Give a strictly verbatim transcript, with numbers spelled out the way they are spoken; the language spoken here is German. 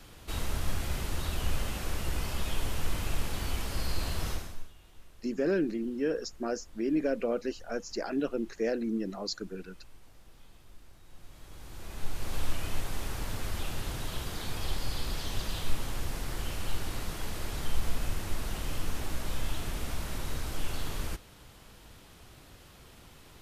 Die Wellenlinie ist meist weniger deutlich als die anderen Querlinien ausgebildet.